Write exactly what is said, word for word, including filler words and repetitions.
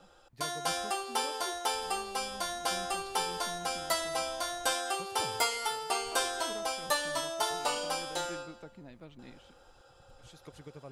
Taki najważniejszy. Wszystko przygotowane.